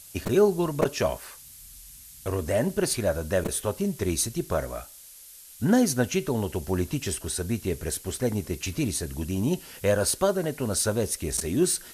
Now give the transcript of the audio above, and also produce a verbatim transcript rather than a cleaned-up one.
Михаил Горбачов, роден през хиляда деветстотин тридесет и първа. Най-значителното политическо събитие през последните четиридесет години е разпадането на Съветския съюз